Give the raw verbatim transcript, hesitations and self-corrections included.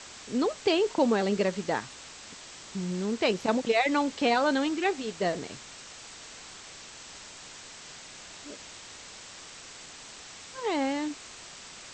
Não tem como ela engravidar. Não tem. Se a mulher não quer, ela não engravida, né? É.